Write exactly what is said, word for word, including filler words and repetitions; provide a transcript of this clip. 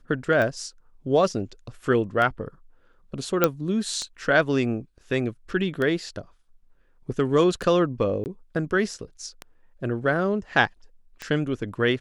Her dress wasn't a frilled wrapper, but a sort of loose traveling thing of pretty gray stuff, with a rose-colored bow and bracelets, and a round hat trimmed with a gray